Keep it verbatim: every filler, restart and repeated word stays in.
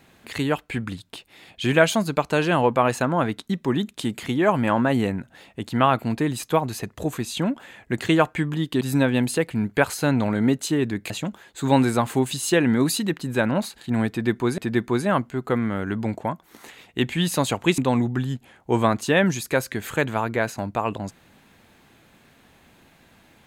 Crieur public. J'ai eu la chance de partager un repas récemment avec Hippolyte qui est crieur mais en Mayenne et qui m'a raconté l'histoire de cette profession. Le crieur public est au dix-neuvième siècle une personne dont le métier est de création, souvent des infos officielles mais aussi des petites annonces qui ont été déposées, été déposées un peu comme Le Bon Coin. Et puis sans surprise dans l'oubli au vingtième jusqu'à ce que Fred Vargas en parle dans